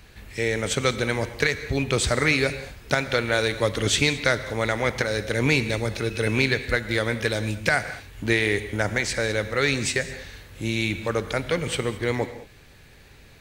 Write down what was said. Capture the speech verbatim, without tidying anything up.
Eh, nosotros tenemos tres puntos arriba, tanto en la de cuatrocientos como en la muestra de tres mil. La muestra de tres mil es prácticamente la mitad de las mesas de la provincia y por lo tanto nosotros queremos